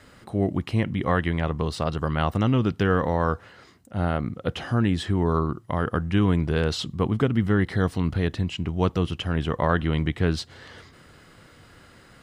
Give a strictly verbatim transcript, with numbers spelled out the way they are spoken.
We can't be arguing out of both sides of our mouth. And I know that there are um, attorneys who are, are, are doing this, but we've got to be very careful and pay attention to what those attorneys are arguing, because